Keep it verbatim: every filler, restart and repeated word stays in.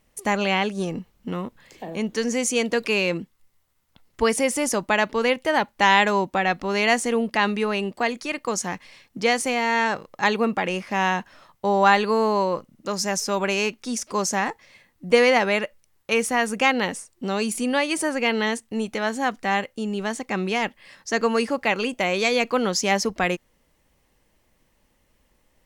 contestarle a alguien, ¿no? Claro. Entonces siento que pues es eso, para poderte adaptar o para poder hacer un cambio en cualquier cosa, ya sea algo en pareja o algo, o sea, sobre X cosa, debe de haber esas ganas, ¿no? Y si no hay esas ganas, ni te vas a adaptar y ni vas a cambiar. O sea, como dijo Carlita, ella ya conocía a su pareja